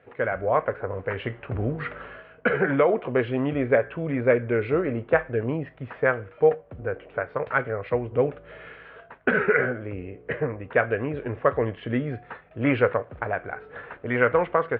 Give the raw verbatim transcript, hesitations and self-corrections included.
que la boîte, fait que ça va empêcher que tout bouge. L'autre, ben, j'ai mis les atouts, les aides de jeu et les cartes de mise qui ne servent pas de toute façon à grand-chose d'autre. les, les cartes de mise, une fois qu'on utilise les jetons à la place. Et les jetons, je pense que